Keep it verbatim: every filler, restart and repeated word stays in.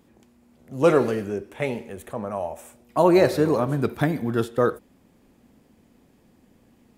literally the paint is coming off. Oh yes, it'll, I mean the paint will just start